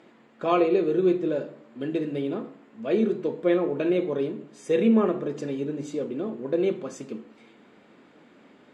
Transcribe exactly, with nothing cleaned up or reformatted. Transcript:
காலையில் வெறும் வயிற்றுல மெண்டு இருந்தீங்கன்னா வயிறு தொப்பையெல்லாம் உடனே குறையும். செரிமான பிரச்சனை இருந்துச்சு அப்படின்னா உடனே பசிக்கும்.